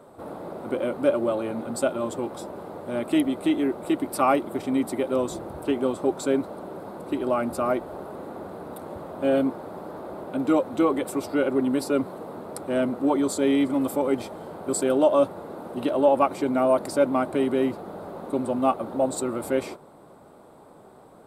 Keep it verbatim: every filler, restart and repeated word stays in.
a bit, a bit of welly and, and set those hooks. Uh, keep, you, keep, your, keep it tight because you need to get those, keep those hooks in, keep your line tight. Um, and don't, don't get frustrated when you miss them. Um, what you'll see even on the footage, you'll see a lot of, you get a lot of action now. Like I said, my P B comes on that monster of a fish.